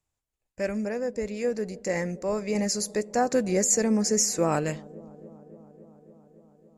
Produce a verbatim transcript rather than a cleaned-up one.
Per un breve periodo di tempo viene sospettato di essere omosessuale.